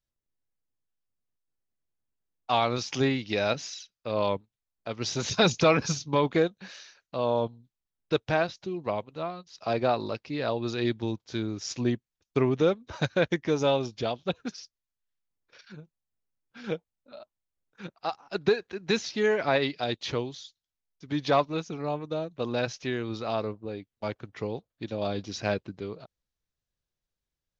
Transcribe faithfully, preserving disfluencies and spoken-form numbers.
Honestly, yes. Um, ever since I started smoking, um, the past two Ramadans, I got lucky. I was able to sleep through them because I was jobless. Uh, th th this year, I I chose to be jobless in Ramadan, but last year it was out of like my control. You know, I just had to do it.